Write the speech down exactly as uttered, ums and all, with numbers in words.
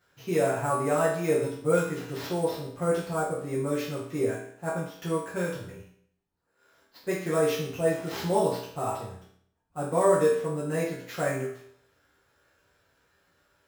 Here, how the idea that birth is the source and prototype of the emotion of fear happened to occur to me. Speculation plays the smallest part in it. I borrowed it from the native train of